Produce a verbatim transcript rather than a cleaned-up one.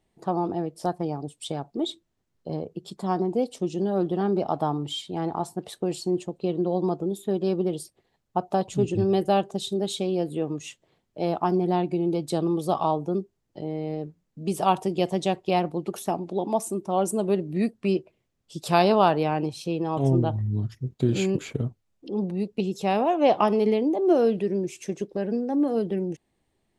Tamam, evet, zaten yanlış bir şey yapmış. Ee, iki tane de çocuğunu öldüren bir adammış. Yani aslında psikolojisinin çok yerinde olmadığını söyleyebiliriz. Hatta Hı çocuğunun hı. mezar taşında şey yazıyormuş. Ee, anneler gününde canımızı aldın. Ee, biz artık yatacak yer bulduk, sen bulamazsın tarzında böyle büyük bir hikaye var yani şeyin Allah altında. Allah, çok Hmm, değişikmiş ya. Büyük bir hikaye var ve annelerini de mi öldürmüş, çocuklarını da mı öldürmüş?